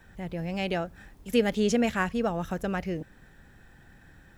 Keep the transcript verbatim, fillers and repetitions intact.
แต่เดี๋ยวยังไงเดี๋ยวอีกสิบนาทีใช่ไหมคะพี่บอกว่าเขาจะมาถึง